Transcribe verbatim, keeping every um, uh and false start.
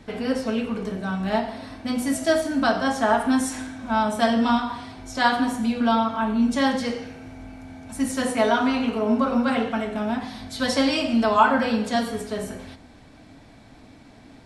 சொல்லி கொடுத்துருக்காங்க. தென் சிஸ்டர்ஸ்ன்னு பார்த்தா ஸ்டாஃப்னஸ் Selma, ஸ்டாஃப்னஸ் Beulah and incharge sisters எல்லாமே எங்களுக்கு ரொம்ப ரொம்ப ஹெல்ப் பண்ணியிருக்காங்க. ஸ்பெஷலி இந்த வார்டோட இன்சார்ஜ் சிஸ்டர்ஸ்.